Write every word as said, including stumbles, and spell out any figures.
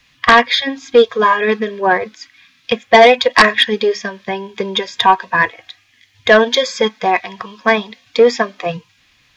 Actions speak louder than words. It's better to actually do something than just talk about it. Don't just sit there and complain. Do something.